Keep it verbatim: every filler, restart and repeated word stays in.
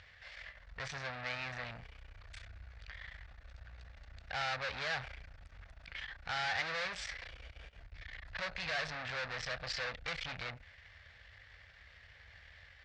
This is amazing. Uh, but yeah. Uh, anyways, hope you guys enjoyed this episode. If you did,